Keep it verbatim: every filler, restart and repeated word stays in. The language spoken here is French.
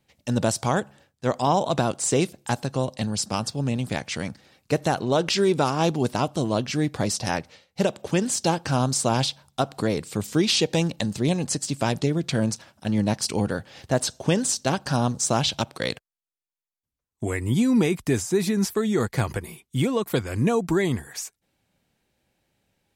And the best part? They're all about safe, ethical, and responsible manufacturing. Get that luxury vibe without the luxury price tag. Hit up quince.com slash upgrade for free shipping and three sixty-five day returns on your next order. That's quince.com slash upgrade. When you make decisions for your company, you look for the no-brainers.